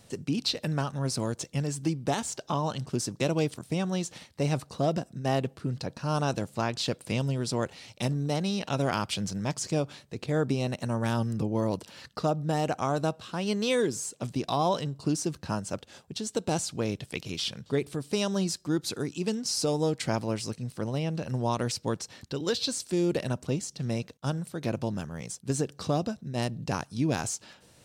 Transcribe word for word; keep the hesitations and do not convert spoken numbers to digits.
beach and mountain resorts and is the best all-inclusive getaway for families. They have Club Med Punta Cana, their flagship family resort, and many other options in Mexico, the Caribbean, and around the world. Club Med are the pioneers of the all-inclusive concept, which is the best way to vacation. Great for families, groups, or even solo travelers looking for land and water sports, delicious food, and a place to make unforgettable memories. Visit club med dot u s.